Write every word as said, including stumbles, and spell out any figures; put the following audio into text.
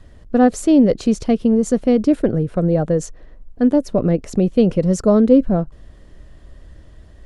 But I've seen that she's taking this affair differently from the others, and that's what makes me think it has gone deeper.